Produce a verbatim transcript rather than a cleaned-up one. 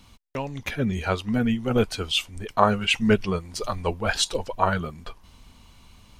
John Kenny has many relatives from the Irish Midlands and the west of Ireland.